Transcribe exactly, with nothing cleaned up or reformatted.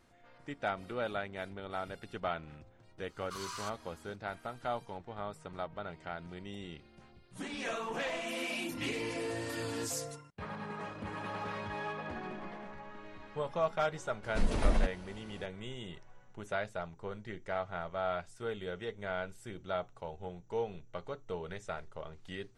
ติดตามด้วยรายงานเมืองลาวในปัจจุบันแต่ก่อนอื่นพวกเราขอเชิญทานฟังข่าวของพวกเราสำหรับวันอังคารมื้อนี้ วี โอ เอ News หัวข้อข่าวที่สำคัญสำหรับแรงมื้อนี้มีดังนี้ผู้ชายสามคนถูกกล่าวหาว่าช่วยเหลือเวียกงานสืบลับของฮ่องกงปรากฏโตในศาลของอังกฤษ